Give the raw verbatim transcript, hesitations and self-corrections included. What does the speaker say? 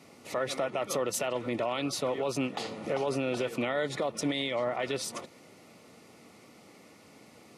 First, that, that sort of settled me down, so it wasn't it wasn't as if nerves got to me, or I just